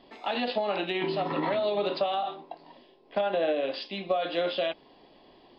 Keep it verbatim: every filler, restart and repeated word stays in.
I just wanted to do something real over the top, kind of Steve Vai Joe Satriani.